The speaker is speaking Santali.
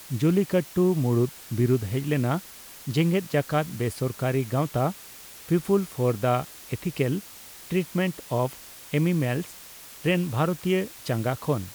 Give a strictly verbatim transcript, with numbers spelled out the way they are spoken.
ᱡᱚᱞᱞᱤᱠᱚᱴᱴᱩ ᱢᱩᱲᱩᱫ ᱵᱤᱨᱩᱫ ᱦᱮᱡ ᱞᱮᱱᱟ ᱡᱮᱜᱮᱫ ᱡᱟᱠᱟᱛ ᱵᱮᱥᱚᱨᱠᱟᱨᱤ ᱜᱟᱣᱛᱟ people for the Ethical treatment of ᱮᱢᱤᱢᱟᱞᱥ ᱨᱮᱱ ᱵᱷᱟᱨᱚᱛᱤᱭᱟᱹ ᱪᱟᱸᱜᱟ ᱠᱷᱚᱱ ᱾